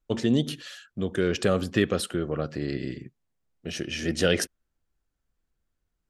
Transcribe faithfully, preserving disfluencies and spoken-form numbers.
clinique. Donc, euh, je t'ai invité parce que voilà, t'es, je, je vais dire